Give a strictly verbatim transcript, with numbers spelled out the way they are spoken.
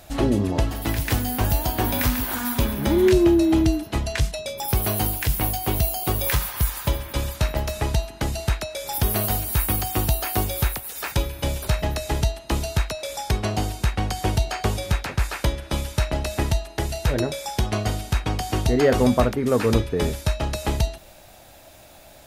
uno. Bueno, quería compartirlo con ustedes.